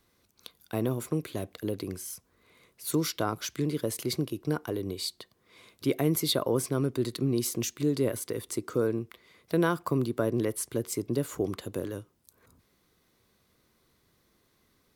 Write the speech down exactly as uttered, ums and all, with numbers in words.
Eine Hoffnung bleibt allerdings. So stark spielen die restlichen Gegner alle nicht. Die einzige Ausnahme bildet im nächsten Spiel der erste F C Köln. Danach kommen die beiden Letztplatzierten der Formtabelle.